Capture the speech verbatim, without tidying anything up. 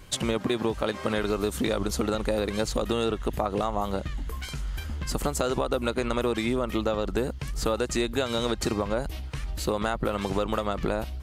நம்ம எப்படி bro collect பண்ணி எடுக்கிறது ஃப்ரீ அப்படின்னு சொல்லிட்டு தான் கேட்குறீங்க. ஸோ அதுவும் இருக்குது, பார்க்கலாம் வாங்க. ஸோ ஃப்ரெண்ட்ஸ் அது பார்த்தோம் அப்படின்னாக்கா இந்த மாதிரி ஒரு ஈவெண்ட்டில் தான் வருது. ஸோ அதாச்சும் எக்கு அங்கங்கே வச்சுருப்பாங்க. ஸோ மேப்பில் நமக்கு பர்முடா மேப்பில்